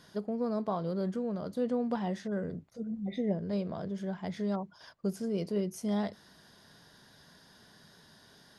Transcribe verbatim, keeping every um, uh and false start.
的工作能保留得住呢？最终不还是最终还是人类嘛，就是还是要和自己最亲爱